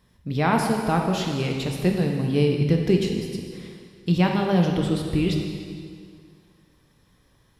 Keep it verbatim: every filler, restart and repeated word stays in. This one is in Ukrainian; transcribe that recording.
М'ясо також є частиною моєї ідентичності, і я належу до суспільства,